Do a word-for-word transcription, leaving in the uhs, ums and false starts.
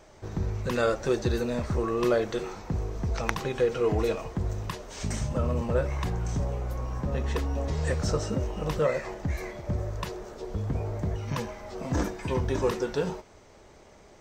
ഇതിനകത്ത് വെച്ചിട്ട് ഇതിനെ ഫുള്ളായിട്ട് കംപ്ലീറ്റ് ആയിട്ട് റോൾ ചെയ്യണം. അതാണ് നമ്മുടെ ലക്ഷ്യം. എക്സസ് എടുത്ത് കളയാം. റൂട്ടി കൊടുത്തിട്ട്